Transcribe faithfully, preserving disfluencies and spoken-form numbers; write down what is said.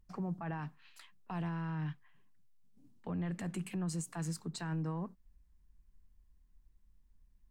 como para, para ponerte a ti que nos estás escuchando.